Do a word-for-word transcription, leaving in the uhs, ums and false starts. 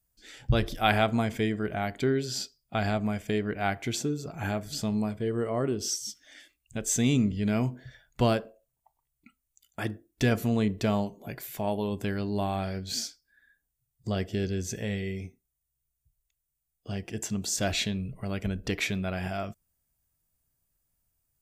Like, I have my favorite actors, I have my favorite actresses, I have some of my favorite artists that sing, you know, but I definitely don't like follow their lives like it is a, like it's an obsession or like an addiction that I have.